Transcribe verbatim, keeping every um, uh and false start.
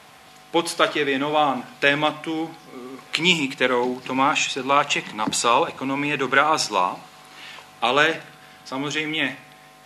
v podstatě věnován tématu knihy, kterou Tomáš Sedláček napsal, Ekonomie dobra a zla, ale samozřejmě